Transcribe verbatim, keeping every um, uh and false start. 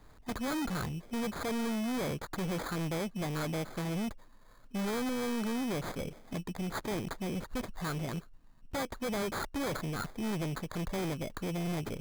At one time he would suddenly yield to his humble, venerable friend, murmuring grievously at the constraint that was put upon him, but without spirit enough even to complain of it with energy.